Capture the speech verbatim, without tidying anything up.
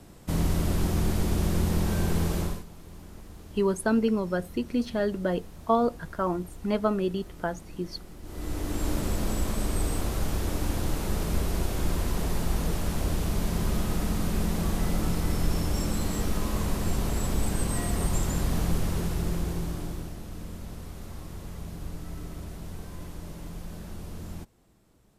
He was something of a sickly child by all accounts, never made it past his